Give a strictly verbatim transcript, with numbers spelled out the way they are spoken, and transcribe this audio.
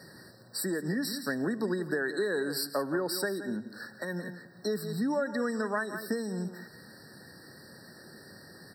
See, at New Spring, we believe there is a real Satan. And if you are doing the right thing,